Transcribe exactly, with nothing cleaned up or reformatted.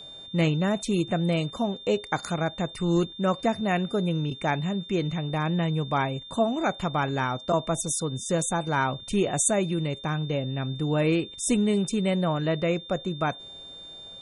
ในหน้าที่ตำแหน่งของเอกอัครราชทูตนอกจากนั้นก็ยังมีการหั่นเปลี่ยนทางด้านนโยบายของรัฐบาลลาวต่อประชาชนเชื้อชาติลาวที่อาศัยอยู่ในต่างแดนนำด้วยสิ่งหนึ่งที่แน่นอนและได้ปฏิบัติ